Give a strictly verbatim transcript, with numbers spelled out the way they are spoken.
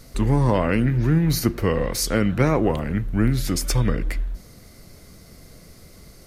Wine ruins the purse and bad wine ruins the stomach.